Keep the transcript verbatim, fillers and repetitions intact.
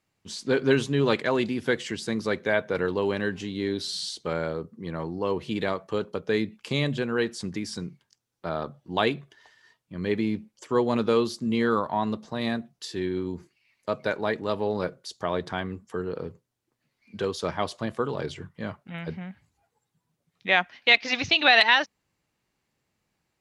there's new like L E D fixtures, things like that, that are low energy use, uh, you know, low heat output, but they can generate some decent uh, light. You know, maybe throw one of those near or on the plant to up that light level. That's probably time for a dose of houseplant fertilizer. Yeah. Mm-hmm. Yeah. Yeah. Because if you think about it, as